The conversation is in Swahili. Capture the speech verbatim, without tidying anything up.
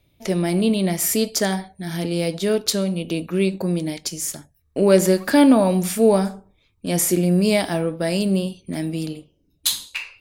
themanini na sita na hali ya joto ni degree kumi na tisa. Uwezekano wa mvua ni asilimia arobaini na mbili.